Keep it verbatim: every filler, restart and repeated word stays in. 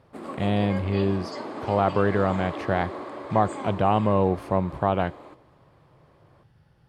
and his collaborator on that track, Mark Adamo from Product.